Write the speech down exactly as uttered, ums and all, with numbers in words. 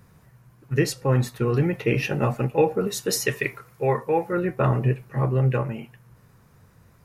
This points to a limitation of an overly specific or overly bounded problem domain.